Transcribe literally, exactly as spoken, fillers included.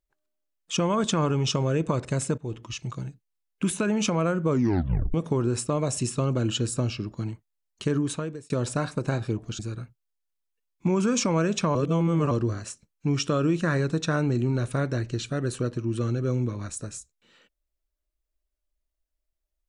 شما به چهارمین شماره پادکست پد گوش میکنید. دوست داریم این شماره رو با یوم کردستان و سیستان و بلوچستان شروع کنیم که روزهای بسیار سخت و تلخی رو پشت می‌ذارن. موضوع شماره چهارم دارو هست. نوشدارویی که حیات چند میلیون نفر در کشور به صورت روزانه به اون وابسته است.